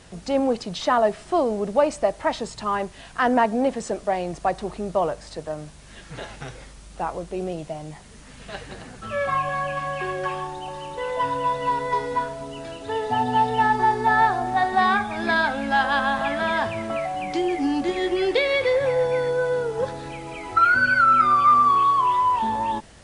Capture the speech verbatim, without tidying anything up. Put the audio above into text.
Dim-witted, shallow fool would waste their precious time and magnificent brains by talking bollocks to them. That would be me then.